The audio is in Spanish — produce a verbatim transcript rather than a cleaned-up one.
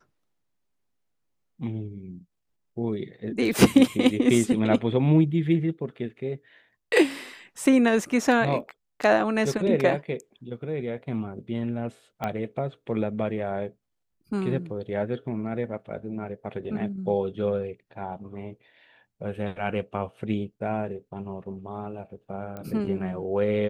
Mm, Uy, es, es que es difícil, difícil. Me la Difícil. puso muy difícil porque es que, Sí, no, es que son, eh, no, cada una yo es creería única. que, yo creería que más bien las arepas por las variedades que se Mm, podría hacer con una arepa, puede hacer una arepa rellena de mm, pollo, de carne, puede ser arepa frita, arepa normal, arepa rellena de mm. huevo.